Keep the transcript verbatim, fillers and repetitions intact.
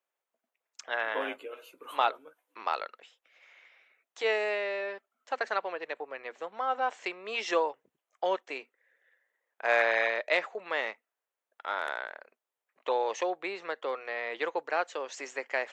Μπορεί ε, και όχι, προχωράμε. Μά, μάλλον όχι. Και θα τα ξαναπούμε την επόμενη εβδομάδα. Θυμίζω ότι ε, έχουμε ε, το showbiz με τον ε, Γιώργο Μπράτσο στις δεκαεπτά